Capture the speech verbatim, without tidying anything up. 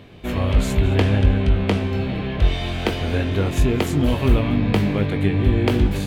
Fast leer, wenn das jetzt noch lang weitergeht.